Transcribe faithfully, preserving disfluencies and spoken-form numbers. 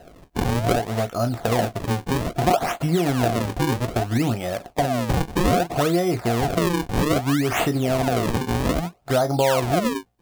but it was like unfair because it's not stealing that M V P, it's just reviewing it. And play A, so let's say you review your shitty anime. Dragon Ball Z,